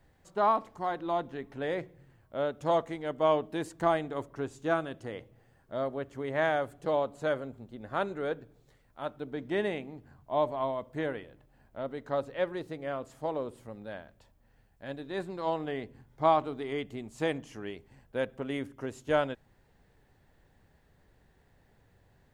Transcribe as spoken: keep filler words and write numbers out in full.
Start quite logically uh, talking about this kind of Christianity, uh, which we have toward seventeen hundred at the beginning of our period, uh, because everything else follows from that. And it isn't only part of the eighteenth century that believed Christianity